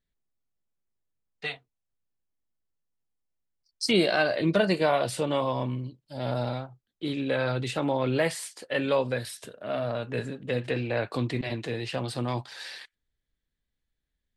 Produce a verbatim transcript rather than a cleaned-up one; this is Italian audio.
Sì. Sì, eh, in pratica sono mh, eh, il, eh, diciamo, l'est e l'ovest eh, de- de- del continente, diciamo, sono